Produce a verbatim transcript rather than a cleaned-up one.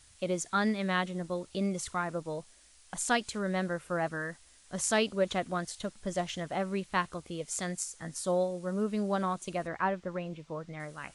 It is unimaginable, indescribable, a sight to remember forever, a sight which at once took possession of every faculty of sense and soul, removing one altogether out of the range of ordinary life.